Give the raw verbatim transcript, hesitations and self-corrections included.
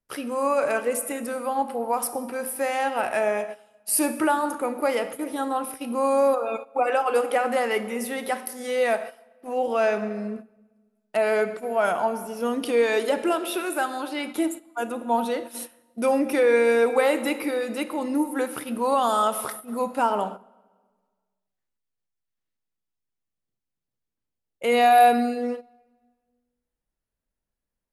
frigo, euh, rester devant pour voir ce qu'on peut faire, euh, se plaindre comme quoi il n'y a plus rien dans le frigo, euh, ou alors le regarder avec des yeux écarquillés euh, pour, euh, euh, pour, euh, en se disant qu'il y a plein de choses à manger, qu'est-ce qu'on va donc manger? Donc, euh, ouais, dès que, dès qu'on ouvre le frigo, un frigo parlant. Et, euh,